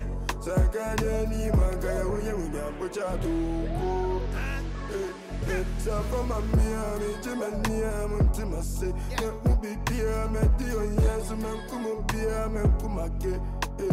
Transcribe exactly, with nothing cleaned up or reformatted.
Sakanya ni makaya uye munyambo chatuko. Safa mamia mejemania muntimase. Mubibia mediyo nyansu menkumubia menkumake.